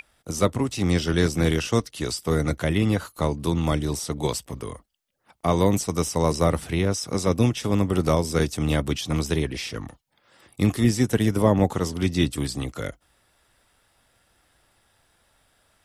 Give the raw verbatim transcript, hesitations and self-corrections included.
За прутьями железной решетки, стоя на коленях, колдун молился Господу. Алонсо де Салазар Фриас задумчиво наблюдал за этим необычным зрелищем. Инквизитор едва мог разглядеть узника.